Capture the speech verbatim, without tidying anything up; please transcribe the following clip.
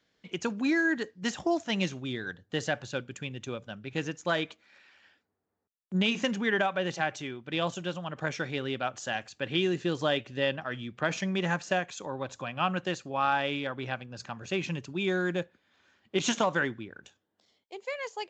It's a weird, this whole thing is weird, this episode between the two of them, because it's like Nathan's weirded out by the tattoo, but he also doesn't want to pressure Haley about sex. But Haley feels like, then are you pressuring me to have sex, or what's going on with this? Why are we having this conversation? It's weird. It's just all very weird. In fairness, like,